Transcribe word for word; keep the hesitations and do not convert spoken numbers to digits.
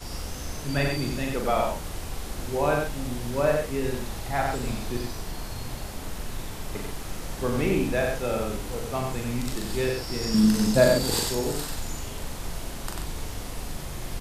it makes me think about what what is happening to. For me, that's a, a something you should get in, in technical school.